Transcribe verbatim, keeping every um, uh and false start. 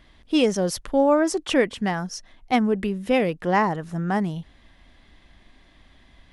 He is as poor as a church mouse, and would be very glad of the money."